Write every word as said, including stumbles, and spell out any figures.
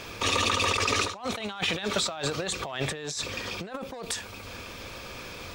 One thing I should emphasize at this point is never put